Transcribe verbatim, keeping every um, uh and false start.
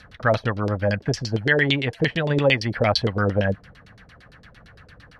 crossover event. This is a very efficiently lazy crossover event.